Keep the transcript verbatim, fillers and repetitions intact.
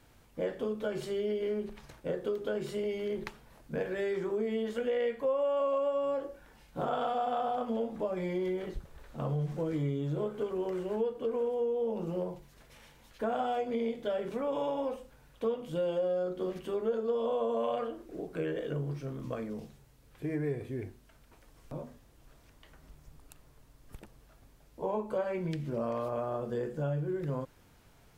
Et tout ici, et tout ici, me réjouissent les corps à mon pays, à mon pays, autoroso, autoroso. Caimita y flus, tot zel, tot alrededor. O que era o seu banho? Sim, bem, sim. O caimita de Taibruno.